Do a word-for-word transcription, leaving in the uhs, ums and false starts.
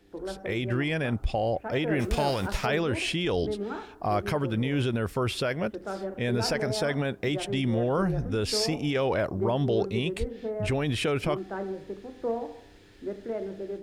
Adrian and Paul, Adrian Paul and Tyler Shields uh, covered the news in their first segment. In the second segment, H D Moore, the C E O at Rumble Incorporated, joined the show to talk